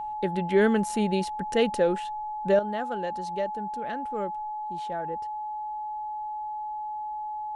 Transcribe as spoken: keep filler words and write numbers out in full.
"If the Germans see these potatoes, they'll never let us get them to Antwerp," he shouted.